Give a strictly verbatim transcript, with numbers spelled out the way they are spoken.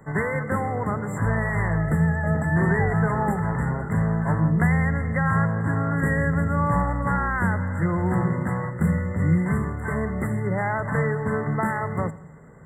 They don't understand. No, they don't. A man has got to live his own life, Joe. You can't be happy with life.